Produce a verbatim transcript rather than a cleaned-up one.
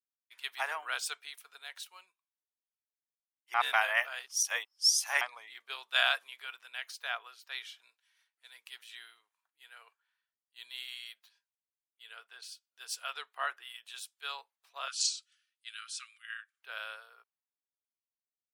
They give you I the recipe for the next one? Yeah, then, uh, say, say, you build that and you go to the next Atlas station and it gives you, you know, you need, you know, this this other part that you just built plus, you know, some weird uh,